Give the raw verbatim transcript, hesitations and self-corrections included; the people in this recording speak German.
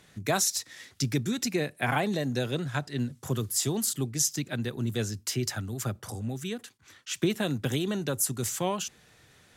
Gast, die gebürtige Rheinländerin, hat in Produktionslogistik an der Universität Hannover promoviert, später in Bremen dazu geforscht